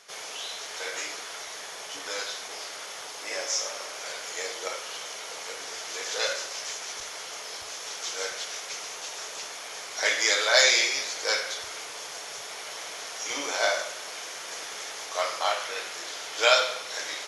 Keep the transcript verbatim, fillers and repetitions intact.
That evening, two basketball. Yes. Uh, and he ended up like that. That I realized that you have converted this drug addict